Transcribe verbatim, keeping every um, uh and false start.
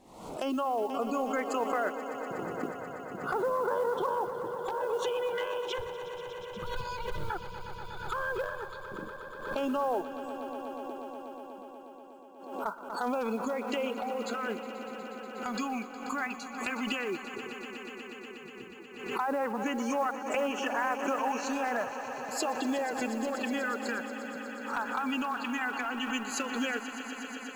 Hey, no, I'm doing great so far. I'm doing great as well. I'm seeing nature. Hey, no. I'm having a great day all the time. I'm doing great every day. I've never been to Europe, Asia, Africa, Oceania, South America, North America. I, I'm in North America. I've never been to South America.